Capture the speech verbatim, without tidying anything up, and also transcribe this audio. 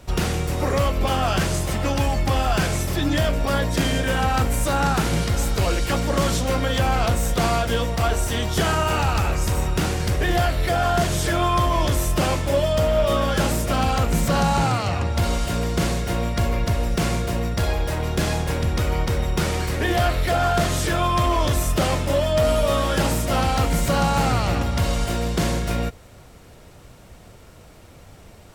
Пропасть, глупость, не потеряться. Столько в прошлом я оставил, а сейчас я хочу с тобой остаться. Я хочу с тобой остаться.